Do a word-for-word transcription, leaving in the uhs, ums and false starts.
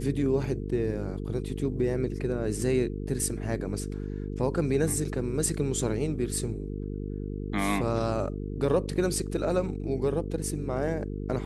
فيديو واحد آه، قناة يوتيوب بيعمل كده ازاي ترسم حاجة مثلا. فهو كان بينزل، كان ماسك المصارعين بيرسموا. اه. فجربت كده، مسكت القلم وجربت ارسم معاه انا.